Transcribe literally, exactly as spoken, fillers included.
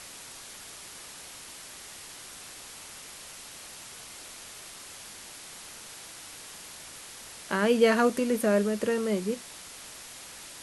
Ah, ¿y ya has utilizado el metro de Medellín?